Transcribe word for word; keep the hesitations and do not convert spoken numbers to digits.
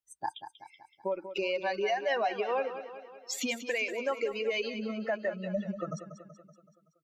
Porque en realidad Nueva York, siempre uno que vive ahí nunca termina de conocer.